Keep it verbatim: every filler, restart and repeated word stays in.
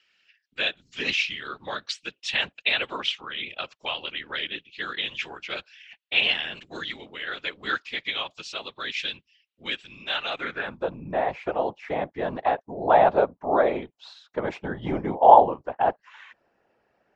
that this year marks the tenth anniversary of Quality Rated here in Georgia. And were you aware that we're kicking off the celebration with none other than the national champion Atlanta Braves? Commissioner, you knew all of that.